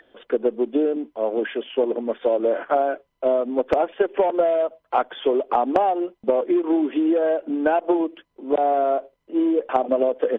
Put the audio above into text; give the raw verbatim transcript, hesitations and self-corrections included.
افتاده بودیم آغوش صلح مصالحه. متاسفانه عکس العمل با این روحیه نبود و این حملات